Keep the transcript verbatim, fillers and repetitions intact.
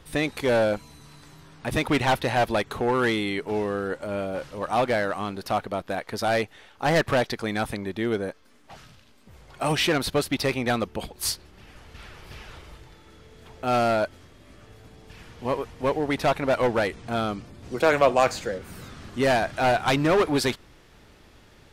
think uh, I think we'd have to have like Corey or uh, or Algair on to talk about that, because I I had practically nothing to do with it. Oh shit! I'm supposed to be taking down the bolts. Uh, what what were we talking about? Oh right. Um, we're talking about Lockstrafe. Yeah, uh, I know it was a